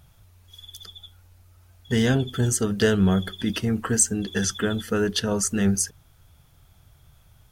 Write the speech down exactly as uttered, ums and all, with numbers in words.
The young Prince of Denmark became christened as grandfather Charles' namesake.